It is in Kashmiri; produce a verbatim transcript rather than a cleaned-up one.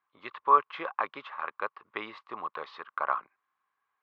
یِتھ پٲٹھۍ چھِ اَکِچ حرکت بیٚیِس تہِ مُتٲثِر کران۔